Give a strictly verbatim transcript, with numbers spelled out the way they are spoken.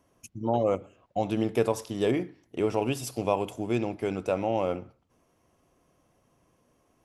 justement, euh, en deux mille quatorze qu'il y a eu. Et aujourd'hui, c'est ce qu'on va retrouver donc euh, notamment. euh,